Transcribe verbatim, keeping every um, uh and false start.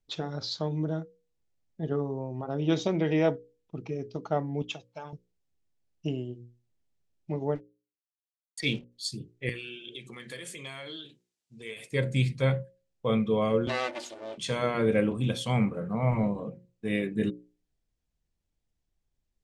mucha sombra, pero maravilloso en realidad porque toca muchos temas y muy bueno. Sí, sí. El, el comentario final de este artista cuando habla de su lucha de la luz y la sombra, ¿no? De, de